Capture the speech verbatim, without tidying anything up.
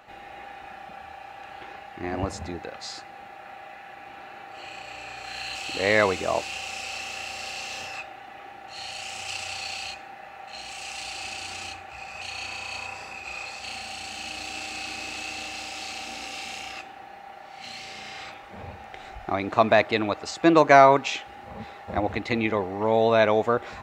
And let's do this. There we go. Now we can come back in with the spindle gouge, and we'll continue to roll that over.